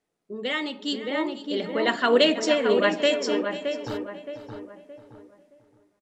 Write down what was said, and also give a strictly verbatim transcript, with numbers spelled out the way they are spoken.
Un gran equipo, de la Escuela Jauretche, de Ugarteche.